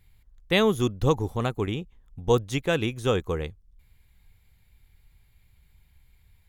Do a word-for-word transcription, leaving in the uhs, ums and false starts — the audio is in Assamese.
তেওঁ যুদ্ধ ঘোষণা কৰি বজ্জীকা লীগ জয় কৰে।